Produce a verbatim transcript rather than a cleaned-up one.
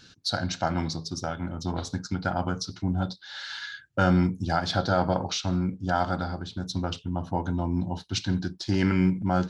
zur Entspannung sozusagen, also was nichts mit der Arbeit zu tun hat. Ähm, ja, ich hatte aber auch schon Jahre, da habe ich mir zum Beispiel mal vorgenommen, auf bestimmte Themen mal